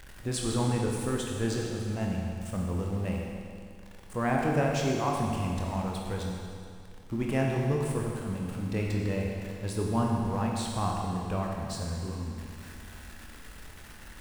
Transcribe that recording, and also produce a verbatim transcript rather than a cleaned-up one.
This was only the first visit of many from the little maid, for after that she often came to Otto's prison, who began to look for her coming from day to day as the one bright spot in the darkness and the gloom.